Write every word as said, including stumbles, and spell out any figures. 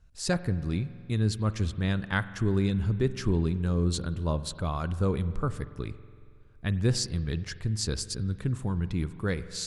Secondly, inasmuch as man actually and habitually knows and loves God, though imperfectly, and this image consists in the conformity of grace.